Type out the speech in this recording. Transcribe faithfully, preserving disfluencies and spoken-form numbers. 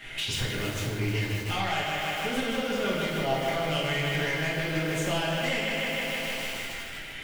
Just think about the weekend. All right. Listen, let us know what you thought.